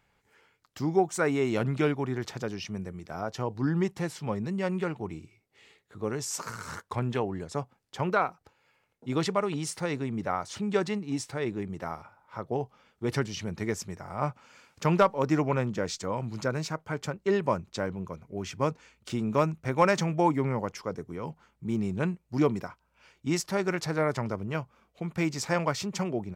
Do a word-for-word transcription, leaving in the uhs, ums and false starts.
두 곡 사이의 연결고리를 찾아주시면 됩니다. 저 물밑에 숨어있는 연결고리. 그거를 싹 건져 올려서 정답! 이것이 바로 이스터에그입니다. 숨겨진 이스터에그입니다. 하고 외쳐주시면 되겠습니다. 정답 어디로 보내는지 아시죠? 문자는 샵 팔공공일 번, 짧은 건 오십 원, 긴 건 백 원의 정보 용료가 추가되고요. 미니는 무료입니다. 이스터에그를 찾아라 정답은요. 홈페이지 사연과 신청곡이나